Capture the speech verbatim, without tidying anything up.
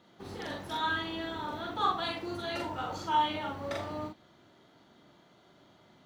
เสียใจอ่ะแล้วต่อไปกูจะอยู่กับใครอ่ะมึง